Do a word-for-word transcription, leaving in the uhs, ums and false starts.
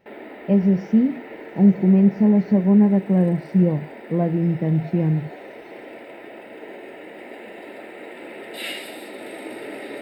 És ací on comença la segona declaració, la d'intencions.